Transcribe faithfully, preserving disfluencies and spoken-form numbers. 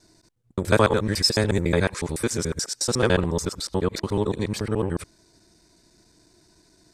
Without understanding the actual physics, some animals explode in internal